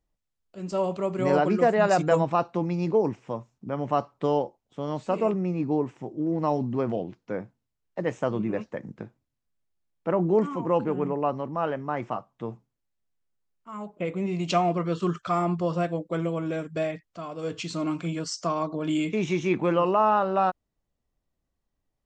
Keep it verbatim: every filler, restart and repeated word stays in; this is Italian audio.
Pensavo proprio a Nella quello vita reale abbiamo fisico. fatto minigolf. Abbiamo fatto. Sono stato al Sì. minigolf una o due volte ed è stato Mhm. divertente. Però golf Ah, ok. proprio quello là normale mai fatto. Ah, ok, quindi diciamo proprio sul campo, sai, con quello con l'erbetta, dove ci sono anche gli ostacoli. Sì, sì, sì, quello là, là